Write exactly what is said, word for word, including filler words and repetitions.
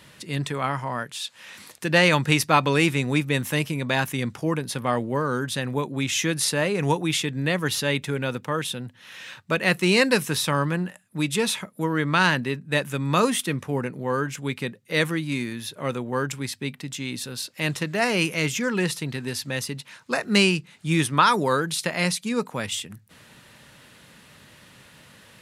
into our hearts. Today on Peace by Believing, we've been thinking about the importance of our words and what we should say and what we should never say to another person. But at the end of the sermon, we just were reminded that the most important words we could ever use are the words we speak to Jesus. And today, as you're listening to this message, let me use my words to ask you a question.